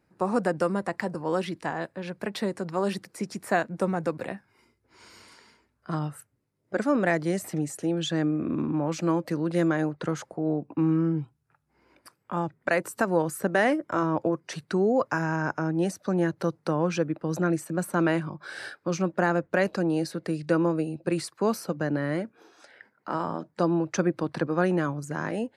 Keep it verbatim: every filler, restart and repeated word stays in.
pohoda doma taká dôležitá? Že prečo je to dôležité cítiť sa doma dobre? A v prvom rade si myslím, že možno tí ľudia majú trošku mm, predstavu o sebe určitú a nesplňa to to, že by poznali seba samého. Možno práve preto nie sú tých domovy prispôsobené tomu, čo by potrebovali naozaj.